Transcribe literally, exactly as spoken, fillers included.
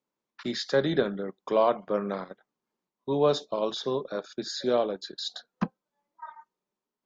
He studied under Claude Bernard, who was also a physiologist.